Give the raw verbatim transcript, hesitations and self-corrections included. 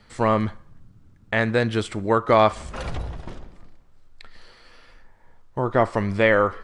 from, and then just work off, work off from there.